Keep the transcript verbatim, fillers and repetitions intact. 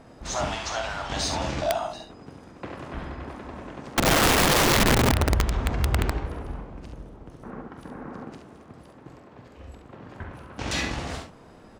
Friendly Predator missile inbound.